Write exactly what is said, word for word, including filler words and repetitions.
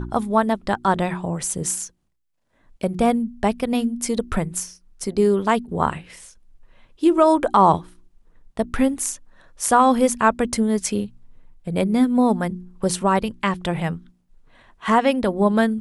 of one of the other horses, and then beckoning to the prince to do likewise, he rode off. The prince saw his opportunity, and in a moment was riding after him, having the woman